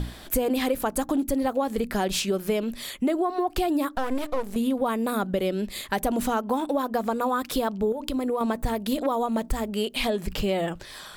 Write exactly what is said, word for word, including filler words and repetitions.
teni hari fata kunyitanira gwa thirikari ciothe niguo mukenya one uthii wa na mbere ata mubango wa gavana wa Kiambu Kimani Wamatangi wa Wamatangi Healthcare.